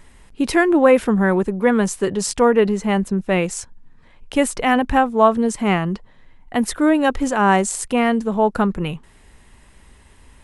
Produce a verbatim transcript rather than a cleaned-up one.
He turned away from her with a grimace that distorted his handsome face, kissed Anna Pavlovna's hand, and screwing up his eyes, scanned the whole company.